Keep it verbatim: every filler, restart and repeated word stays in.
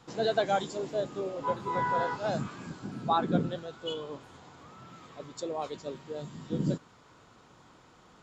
इतना ज़्यादा गाड़ी चलता है तो डर भी लगता रहता है पार करने में। तो अभी चलो आगे चलते हैं। देख सकते